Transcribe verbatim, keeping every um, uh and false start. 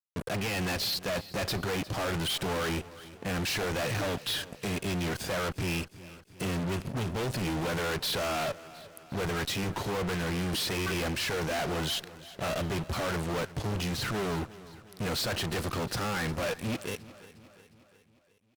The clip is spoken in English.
again, that's that that's a great part of the story, and I'm sure that helped in, in your therapy, and with, with both of you, whether it's uh, whether it's you, Corbin, or you, Sadie. I'm sure that was uh, a big part of what pulled you through, you know, such a difficult time. But you,